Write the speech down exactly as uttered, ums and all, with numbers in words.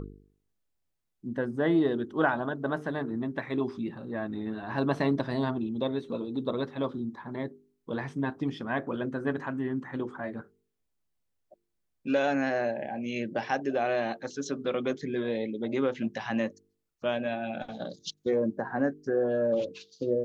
انت ازاي بتقول على ماده مثلا ان انت حلو فيها؟ يعني هل مثلا انت فاهمها من المدرس، ولا بتجيب درجات حلوه في الامتحانات، ولا حاسس انها بتمشي معاك، ولا انت ازاي بتحدد ان انت حلو في حاجه؟ لا، انا يعني بحدد على اساس الدرجات اللي اللي بجيبها في الامتحانات. فانا في امتحانات